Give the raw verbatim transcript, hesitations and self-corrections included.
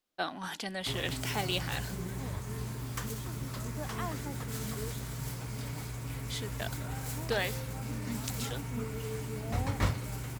嗯，哇，真的是太厉害了。嗯，就是一个爱好可以有什么的感觉。是的，对，嗯，是。